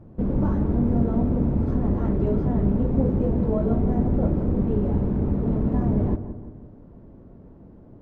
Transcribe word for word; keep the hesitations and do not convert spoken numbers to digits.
บาทมันเยอะแล้วขนาดอ่านเยอะขนาดนี้นี่คุณเตรียมตัวล่วงหน้าตั้งเกือบครึ่งปีอะยังไม่ได้เลยอะ